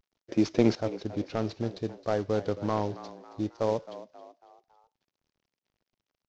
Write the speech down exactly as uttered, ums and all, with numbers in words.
These things have to be transmitted by word of mouth, he thought.